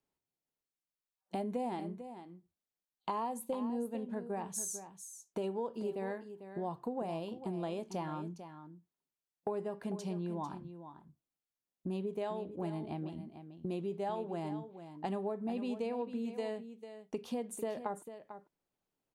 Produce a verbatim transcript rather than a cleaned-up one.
And then, and then as they as move, they and, progress, move and progress, they will either, they will either walk, away walk away and lay it, and down, lay it down, or they'll continue, or they'll continue on. on. Maybe they'll, maybe win, they'll an Emmy. win an Emmy. Maybe they'll, maybe win, they'll win an award. Maybe, an award. they will maybe be, the, be the, the kids, the that, kids are that are